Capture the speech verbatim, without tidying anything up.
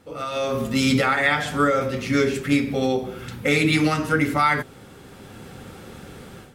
of the diaspora of the Jewish people, A D one thirty-five.